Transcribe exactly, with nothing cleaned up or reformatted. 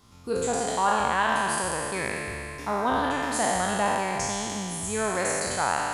who have trusted Audi and Adam who sold it here, our one hundred percent money-back guarantee and zero risk to try.